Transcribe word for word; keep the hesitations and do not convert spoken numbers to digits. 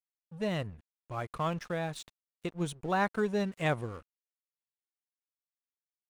Then, by contrast, it was blacker than ever.